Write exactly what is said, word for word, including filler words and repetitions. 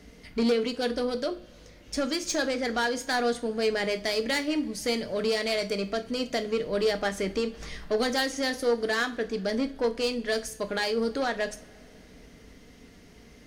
Delivery કરતો હતો. છવ્વીસ છ બે હજાર બાવીસના રોજ મુંબઈમાં રહેતા ઇબ્રાહિમ હુસેન ઓડિયાને અને તેની પત્ની તનવીર ઓડિયા પાસેથી ઓગણચાલીસ હજાર સો ગ્રામ પ્રતિબંધિત કોકેઇન ડ્રગ્સ પકડાયું હતું. આ ડ્રગ્સ